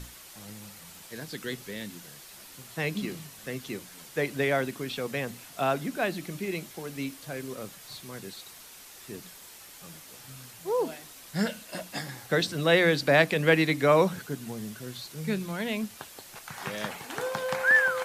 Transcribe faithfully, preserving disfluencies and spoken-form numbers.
Hey, that's a great band, you guys. Thank you. Thank you. They, they are the Quiz Show Band. Uh, you guys are competing for the title of Smartest Kid on the Block. Kirsten Layer is back and ready to go. Good morning, Kirsten. Good morning. Yeah.